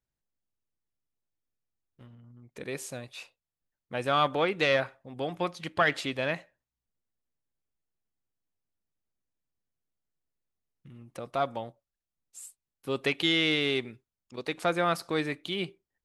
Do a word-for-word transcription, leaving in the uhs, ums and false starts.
Hum, interessante. Mas é uma boa ideia, um bom ponto de partida, né? Hum, Então tá bom. Vou ter que vou ter que fazer umas coisas aqui.